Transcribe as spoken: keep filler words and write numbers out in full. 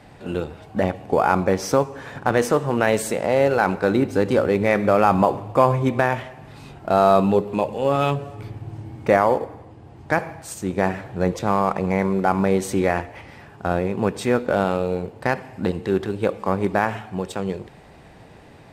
lửa đẹp của Ambesop. Ambesop hôm nay sẽ làm clip giới thiệu đến anh em đó là mẫu Cohiba, à, một mẫu kéo cắt xì gà dành cho anh em đam mê xì gà. À, một chiếc uh, cắt đến từ thương hiệu Cohiba, một trong những